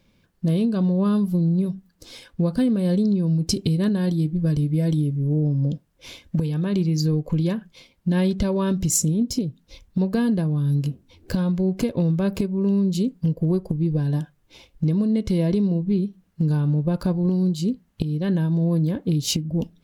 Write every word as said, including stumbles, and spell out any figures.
naye nga muwanvu nnyo. Wakayima yalinnya omuti era n'alya ebibala ebyali ebiwoomu. Bwe yamaliriza okulya n'ayita Wampisi nti, muganda wange, kambuuke ombake bulungi nkuwe ku bibala. Ne munne teyali mubi ng'amubaka bulungi era n'amuwonya ekigwo.